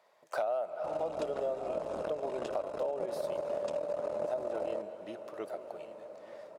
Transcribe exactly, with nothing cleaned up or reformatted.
한 번 들으면 어떤 곡인지 바로 떠올릴 수 있는 인상적인 리프를 갖고 있는